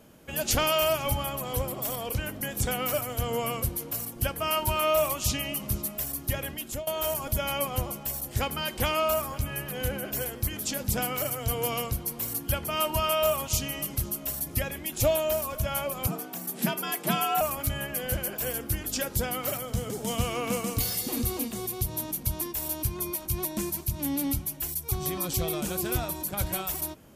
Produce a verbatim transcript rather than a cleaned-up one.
لبواشي گرمی تو دا خمکان بیرچتاوا لبواشی گرمی تو دا خمکان بیرچتاوا جی ماشاءالله لطرف کاکا